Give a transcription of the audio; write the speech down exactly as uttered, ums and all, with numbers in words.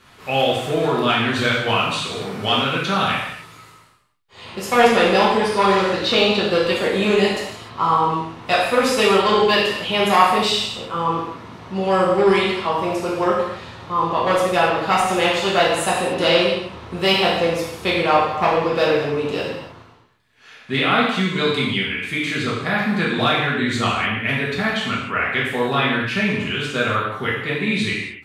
all four liners at once or one at a time. As far as my milkers going with the change of the different unit, um, at first they were a little bit hands-offish, um, more worried how things would work, um, but once we got them accustomed, actually by the second day, they had things figured out probably better than we did. The I Q milking unit features a patented liner design and attachment bracket for liner changes that are quick and easy.